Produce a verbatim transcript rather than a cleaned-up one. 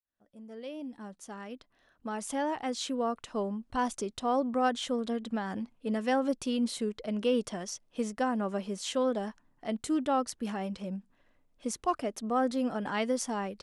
In the lane outside, Marcella, as she walked home, passed a tall, broad-shouldered man in a velveteen suit and gaiters, his gun over his shoulder, and two dogs behind him, his pockets bulging on either side.